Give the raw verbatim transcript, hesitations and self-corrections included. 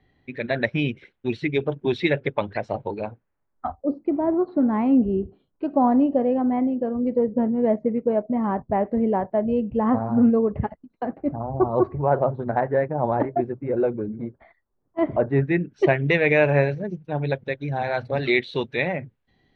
ये करना नहीं, कुर्सी के ऊपर कुर्सी रख के पंखा साफ होगा। अ, उसके बाद वो सुनाएंगी कि कौन ही करेगा, मैं नहीं करूंगी, तो इस घर में वैसे भी कोई अपने हाथ पैर तो हिलाता नहीं, एक गिलास तुम हाँ लोग उठा नहीं पाते हाँ, हो। उसके बाद और सुनाया जाएगा, हमारी बेइज्जती अलग होगी। और जिस दिन संडे वगैरह रहे ना, जिसमें हमें लगता है कि हाँ यार आज थोड़ा लेट सोते हैं,